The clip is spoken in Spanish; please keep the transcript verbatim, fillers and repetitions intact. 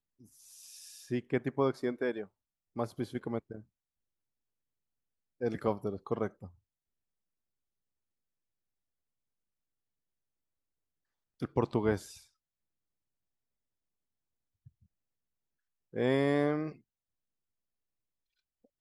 Sí, ¿qué tipo de accidente aéreo? Más específicamente, helicópteros, correcto. El portugués. Em,